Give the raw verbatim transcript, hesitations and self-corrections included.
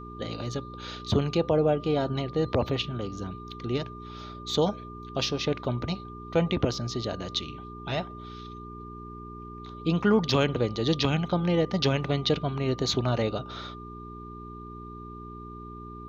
रहेगा। ये सब सुन के पढ़ पढ़ के याद नहीं रहते, प्रोफेशनल एग्जाम। क्लियर। सो एसोसिएट कंपनी ट्वेंटी परसेंट से ज़्यादा चाहिए। आया। इंक्लूड जॉइंट वेंचर, जो जॉइंट कंपनी रहते हैं, जॉइंट वेंचर कंपनी रहते हैं, सुना रहेगा।